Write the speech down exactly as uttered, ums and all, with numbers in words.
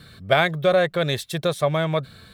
bank ଦ୍ୱାରା ଏକ ନିଶ୍ଚିତ ସମୟ ମଧ୍ୟ